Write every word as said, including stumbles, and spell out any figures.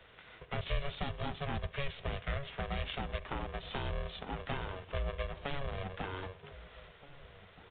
I see the sun blessed are the peacemakers, for they shall be called the sons of God. They will be the family of God.